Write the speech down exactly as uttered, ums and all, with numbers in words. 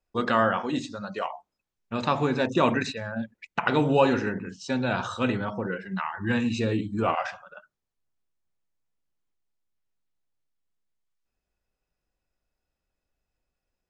个杆儿，然后一起在那钓。然后他会在钓之前打个窝，就是先在河里面或者是哪儿扔一些鱼饵什么的。